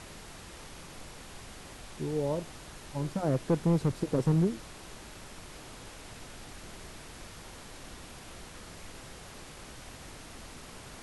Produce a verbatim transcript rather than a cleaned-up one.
तो और कौन सा एक्टर तुम्हें सबसे पसंद है?